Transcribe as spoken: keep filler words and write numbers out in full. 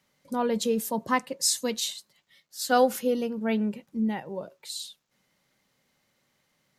Technology for packet-switched self-healing ring networks.